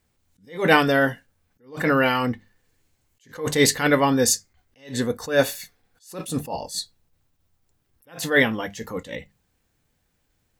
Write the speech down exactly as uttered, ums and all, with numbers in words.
They go down there. They're looking around. Chakotay's kind of on this edge of a cliff, slips and falls. That's very unlike Chakotay.